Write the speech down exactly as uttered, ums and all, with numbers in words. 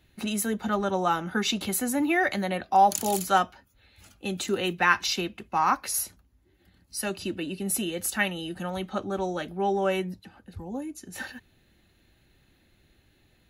You can easily put a little um, Hershey Kisses in here, and then it all folds up into a bat-shaped box. So cute, but you can see it's tiny. You can only put little like Rolloids, is Rolloids? Is that